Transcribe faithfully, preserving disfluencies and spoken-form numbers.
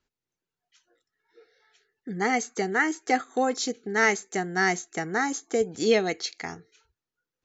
Настя Настя хочет Настя Настя Настя девочка